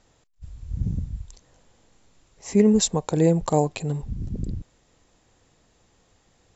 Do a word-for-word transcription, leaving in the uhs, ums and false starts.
фильмы с маколеем калкиным